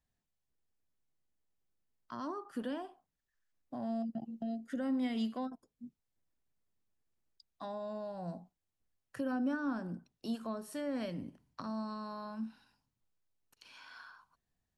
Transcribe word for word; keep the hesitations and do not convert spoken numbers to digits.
아, 그래? 어, 어, 그러면 이거, 어, 그러면 이것은, 어,